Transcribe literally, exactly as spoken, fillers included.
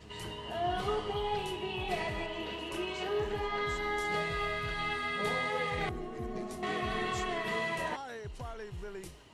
Really